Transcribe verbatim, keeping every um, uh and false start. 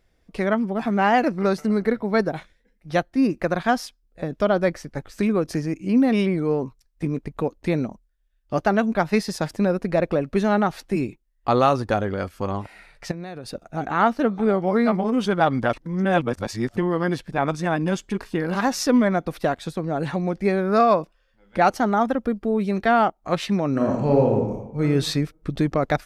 Και γράφω από κάτω να έρθω στη μικρή κουβέντα. Γιατί, καταρχάς, ε, τώρα εντάξει, θα ακουστεί λίγο τσίζι, είναι λίγο τιμητικό. Τι εννοώ. Όταν έχουν καθίσει σε αυτήν εδώ την καρέκλα, ελπίζω να είναι αυτή. Αλλάζει καρέκλα αυτή φορά. Ξενέρωσα. Άνθρωποι που θα μπορούσε να μην είναι αλπέταση. Θυμούμενες πιθανότητες για να νιώσεις πιο χειρά. Άσε με να το φτιάξω στο μυαλό μου ότι εδώ κάτσαν άνθρωποι που γενικά, όχι μόνο ο, ο Ιωσήφ που του είπα κάθε